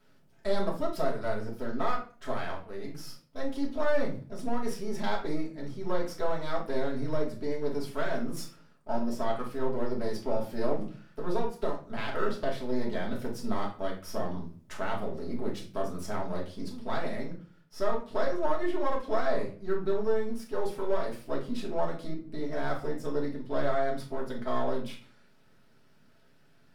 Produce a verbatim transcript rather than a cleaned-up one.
And the flip side of that is if they're not tryout leagues, then keep playing. As long as he's happy and he likes going out there and he likes being with his friends on the soccer field or the baseball field, the results don't matter, especially, again, if it's not like some travel league, which doesn't sound like he's playing. So play as long as you want to play. You're building skills for life. Like, he should want to keep being an athlete so that he can play I M sports in college.